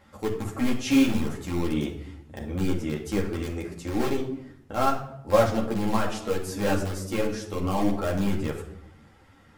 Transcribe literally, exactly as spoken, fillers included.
хоть бы включению в теории медиа тех или иных теорий. Да? Важно понимать, что это связано с тем, что наука о медиа